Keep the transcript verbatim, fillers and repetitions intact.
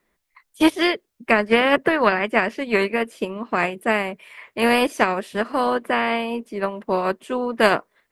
其实感觉对我来讲是有一个情怀在，因为小时候在吉隆坡住的，